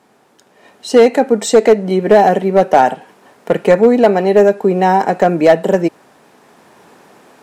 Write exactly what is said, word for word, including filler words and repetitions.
Sé que potser aquest llibre arriba tard, perquè avui la manera de cuinar ha canviat radicalment.